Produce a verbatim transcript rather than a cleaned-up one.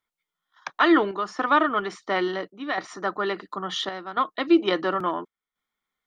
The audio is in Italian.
A lungo osservarono le stelle, diverse da quelle che conoscevano, e vi diedero nome.